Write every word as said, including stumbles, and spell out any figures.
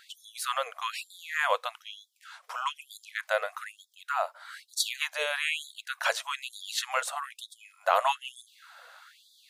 여기서는 그 행위의 어떤 그 블록을 만들겠다는 그런 것보다 자기들이 가지고 있는 이심을 서로 이렇게 나눠